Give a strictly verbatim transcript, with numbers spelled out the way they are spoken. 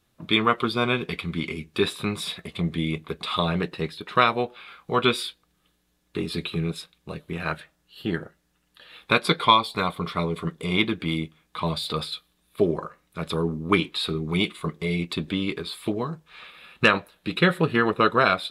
being represented. It can be a distance, it can be the time it takes to travel, or just basic units like we have here. That's a cost now from traveling from A to B costs us four. That's our weight. So the weight from A to B is four. Now, be careful here with our graphs.